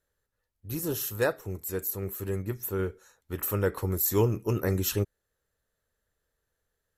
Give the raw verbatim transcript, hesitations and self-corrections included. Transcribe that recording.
Diese Schwerpunktsetzung für den Gipfel wird von der Kommission uneingeschränkt